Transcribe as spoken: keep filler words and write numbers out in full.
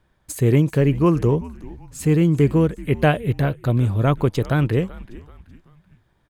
ᱥᱮᱨᱮᱧ ᱠᱟᱹᱨᱤᱜᱚᱞ ᱫᱚ ᱥᱮᱨᱮᱧ ᱵᱮᱜᱚᱨ ᱮᱴᱟᱜ ᱮᱴᱟᱜ ᱠᱟᱹᱢᱤ ᱦᱚᱨᱟ ᱠᱚ ᱪᱮᱛᱟᱱ ᱨᱮ